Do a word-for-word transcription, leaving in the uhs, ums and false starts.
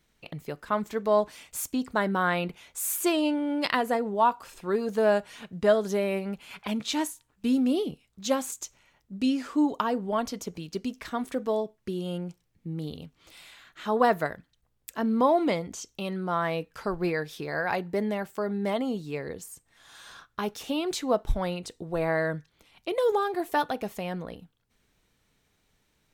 and feel comfortable, speak my mind, sing as I walk through the building, and just be me. Just be who I wanted to be, to be comfortable being me. However, a moment in my career here, I'd been there for many years, I came to a point where it no longer felt like a family.